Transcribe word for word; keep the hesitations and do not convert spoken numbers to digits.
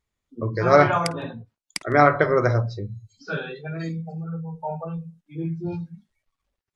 ওকে তাহলে আমি আরেকটা করে দেখাচ্ছি স্যার এখানে কম্পোনেন্ট কম্পোনেন্ট